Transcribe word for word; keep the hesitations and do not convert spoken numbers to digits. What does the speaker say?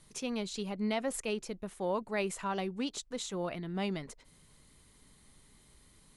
As she had never skated before, Grace Harlow reached the shore in a moment.